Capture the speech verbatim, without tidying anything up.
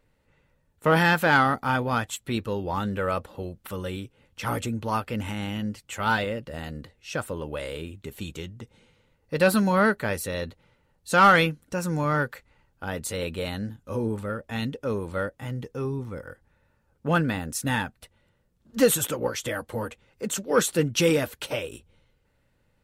For a half hour I watched people wander up hopefully, charging block in hand, try it, and shuffle away, defeated. "It doesn't work," I said. "Sorry, it doesn't work," I'd say again, over and over and over. One man snapped, "This is the worst airport. It's worse than J F K."